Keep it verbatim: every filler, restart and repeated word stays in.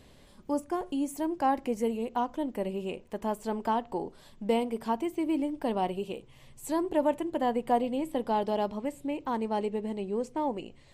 उसका ई श्रम कार्ड के जरिए आकलन कर रही है तथा श्रम कार्ड को बैंक खाते से भी लिंक करवा रही है। श्रम प्रवर्तन पदाधिकारी ने सरकार द्वारा भविष्य में आने वाली विभिन्न योजनाओं में